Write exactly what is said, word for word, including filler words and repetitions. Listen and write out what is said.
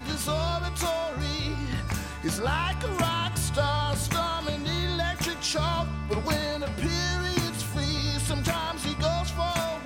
This oratory is like a rock star storming electric chalk, but when a period's free, sometimes he goes for